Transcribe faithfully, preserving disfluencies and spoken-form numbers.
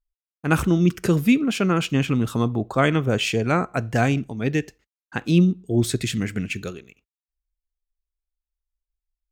אנחנו מתקרבים לשנה השנייה של המלחמה באוקראינה, והשאלה עדיין עומדת, האם רוסיה תשתמש בנשק גרעיני?